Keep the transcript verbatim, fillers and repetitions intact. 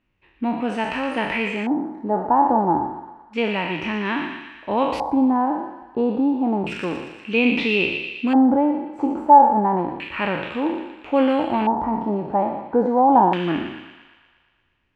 मख'जाथाव जाथायजों लोब्बा दंमोन जेब्ला बिथाङा अफ स्पिनार एडि हेमिंग्सखौ लेनथ्रियै मोनब्रै सिक्सार बुनानै भारतखौ फल' अन थांखिनिफ्राय गोजौआव लांदोंमोन।